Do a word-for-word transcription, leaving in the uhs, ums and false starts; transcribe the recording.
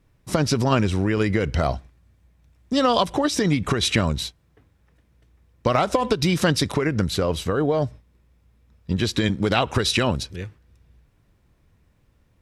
Offensive line is really good, pal. You know, of course they need Chris Jones. But I thought the defense acquitted themselves very well. And just in, without Chris Jones. Yeah.